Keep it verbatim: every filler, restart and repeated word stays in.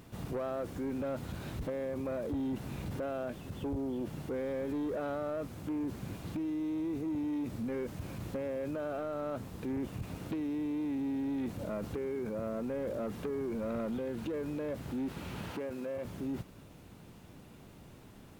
Wakna hemai ta upeli atu dihine hena atu di atu ane atu ane jene hi jene hi